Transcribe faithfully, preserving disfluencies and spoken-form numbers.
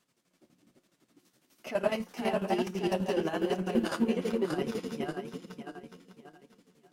Cyrraedd Caerdydd a Dylan erbyn chwech munud.